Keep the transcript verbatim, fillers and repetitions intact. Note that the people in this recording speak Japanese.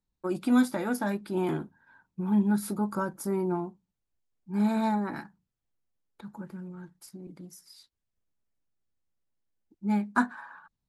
行きましたよ、最近。ものすごく暑いの。ねえ。どこでも暑いですし。ね。あ、